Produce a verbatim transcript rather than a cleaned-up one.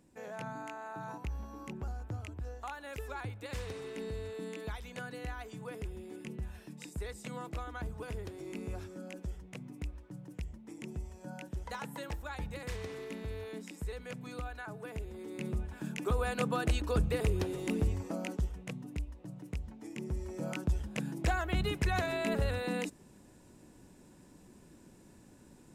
Yeah. On a Friday, riding on the highway. She said she won't come my way. That same Friday, she said make we run away. Go where nobody go there. Tell me the place.